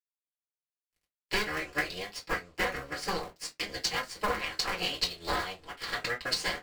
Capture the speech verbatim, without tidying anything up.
Better ingredients bring better results in the test for anti-aging line one hundred percent